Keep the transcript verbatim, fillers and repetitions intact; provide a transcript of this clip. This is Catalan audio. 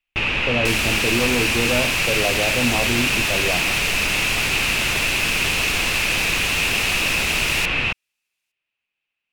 con la distanteria lleugera per l'aeromòbil italiana.